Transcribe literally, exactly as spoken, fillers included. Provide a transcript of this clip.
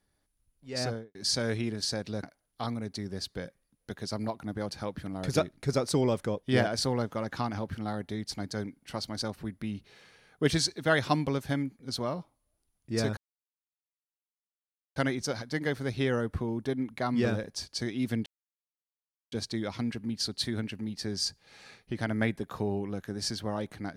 Yeah. So, so he'd have said, look, I'm going to do this bit because I'm not going to be able to help you on Lara Because that, that's all I've got. Yeah, yeah, that's all I've got. I can't help you on Lara Doots, and I don't trust myself. We'd be, which is very humble of him as well. Yeah. To kind of, it's a, didn't go for the hero pool, didn't gamble yeah. it to even just do one hundred meters or two hundred meters. He kind of made the call, look, this is where I can actually